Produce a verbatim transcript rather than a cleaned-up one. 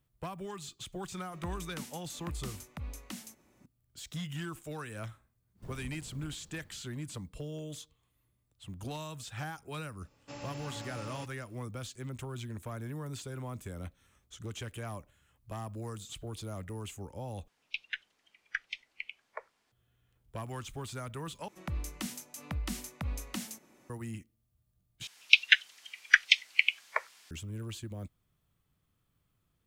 Bob Ward's Sports and Outdoors, they have all sorts of ski gear for you. Whether you need some new sticks or you need some poles, some gloves, hat, whatever. Bob Ward's has got it all. They got one of the best inventories you're going to find anywhere in the state of Montana. So go check out Bob Ward's Sports and Outdoors for all. Bob Ward's Sports and Outdoors. Oh, where we from the University of Montana.